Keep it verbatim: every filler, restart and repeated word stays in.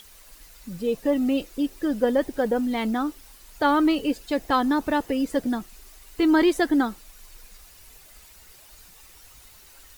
जेकर में इक गलत कदम लैन्नां तां में इस चट्टाना परा पेई सकनां ते मरी सकनां।